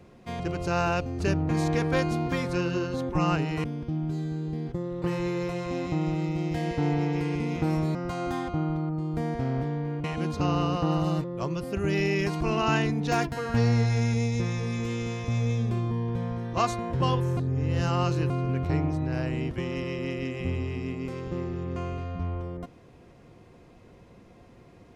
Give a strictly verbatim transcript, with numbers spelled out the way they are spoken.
Tip-a-tap, tip, skip, it's Peter's Prime. It's hard. Number three is Blind Jack Marie. Lost both the hours in the King's Navy.